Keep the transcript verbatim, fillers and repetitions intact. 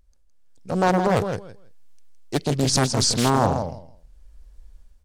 No matter what. It can be something small.